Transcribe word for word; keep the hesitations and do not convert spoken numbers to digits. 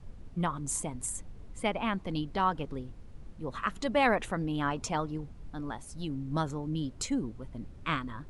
Nonsense, said Anthony doggedly. You'll have to bear it from me, I tell you, unless you muzzle me too with an Anna.